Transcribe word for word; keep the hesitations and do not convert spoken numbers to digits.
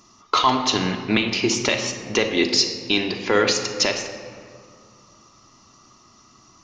Compton made his Test debut in the first Test.